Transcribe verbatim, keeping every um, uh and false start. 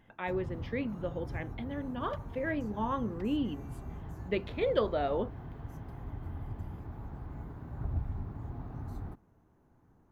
I was intrigued the whole time, and they're not very long reads. The Kindle, though,